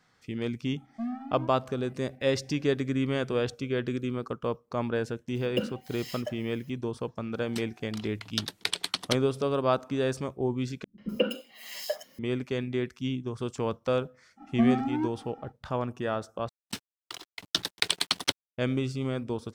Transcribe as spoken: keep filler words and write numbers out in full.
Female की। अब बात कर लेते हैं एसटी कैटेगरी में, तो एसटी कैटेगरी में कट ऑफ कम रह सकती है, एक सौ तिरपन फीमेल की, दो सौ पंद्रह मेल कैंडिडेट की। वहीं दोस्तों अगर बात की जाए इसमें ओबीसी मेल कैंडिडेट की दो सौ चौहत्तर, फीमेल की दो सौ अट्ठावन के आसपास, एमबीसी में दो सौ